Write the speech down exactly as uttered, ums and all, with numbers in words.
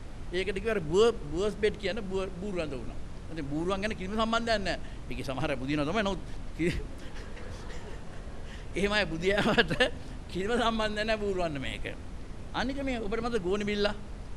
ඒකට කිව්වා බුව බුවස් බෙඩ් කියන බුව බූරුවන්ද වුණා. ඉතින් බූරුවන් ගැන කිසිම සම්බන්ධයක් නැහැ. ඒකේ සමහර බුදිනවා තමයි. නමුත් එහෙමයි බුදියාවට කිසිම සම්බන්ධයක් නැහැ බූරුවන්න මේක. අනික මේ ඔබට මත ගෝනි බිල්ලා